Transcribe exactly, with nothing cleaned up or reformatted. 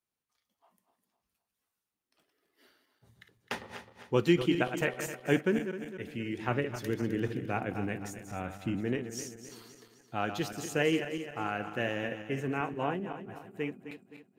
Well, do keep that text open if you have it. So we're going to be looking at that over the next uh, few minutes. Uh, just to say, uh, there is an outline. I think